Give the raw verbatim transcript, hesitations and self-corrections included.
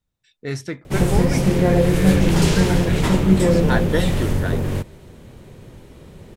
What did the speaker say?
Este, Adventure Time.